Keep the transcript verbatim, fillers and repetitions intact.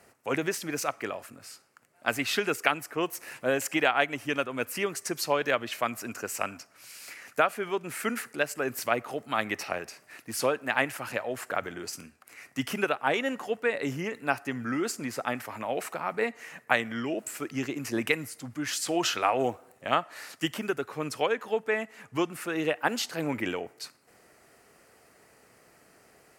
Wollt ihr wissen, wie das abgelaufen ist? Also ich schilder es ganz kurz, weil es geht ja eigentlich hier nicht um Erziehungstipps heute, aber ich fand es interessant. Dafür wurden Fünftklässler in zwei Gruppen eingeteilt. Die sollten eine einfache Aufgabe lösen. Die Kinder der einen Gruppe erhielten nach dem Lösen dieser einfachen Aufgabe ein Lob für ihre Intelligenz. Du bist so schlau. Ja? Die Kinder der Kontrollgruppe wurden für ihre Anstrengung gelobt.